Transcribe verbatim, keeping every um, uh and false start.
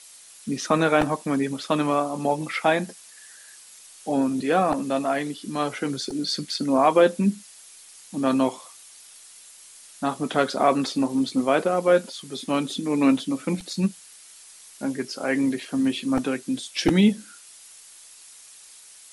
in die Sonne reinhocken, wenn die Sonne mal am Morgen scheint. Und ja, und dann eigentlich immer schön bis siebzehn Uhr arbeiten und dann noch nachmittags, abends noch ein bisschen weiterarbeiten, so bis neunzehn Uhr, neunzehn Uhr fünfzehn. Dann geht es eigentlich für mich immer direkt ins Gymi.